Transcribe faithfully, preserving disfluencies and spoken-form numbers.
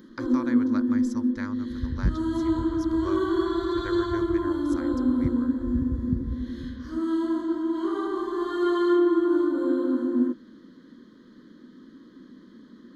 I thought I would let myself down over the ledge and see what was below, for there were no mineral signs where we were.